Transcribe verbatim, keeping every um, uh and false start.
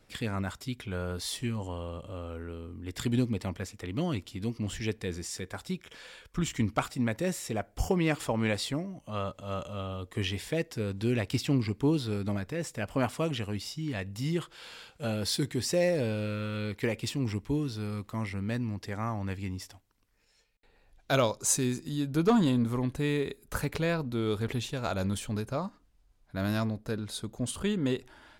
écrire un article sur euh, le, les tribunaux que mettaient en place les talibans et qui est donc mon sujet de thèse. Et cet article, plus qu'une partie de ma thèse, c'est la première formulation euh, euh, que j'ai faite de la question que je pose dans ma thèse. C'était la première fois que j'ai réussi à dire euh, ce que c'est euh, que la question que je pose euh, quand je mène mon terrain en Afghanistan. Alors, c'est, y, dedans, il y a une volonté très claire de réfléchir à la notion d'État, à la manière dont elle se construit, mais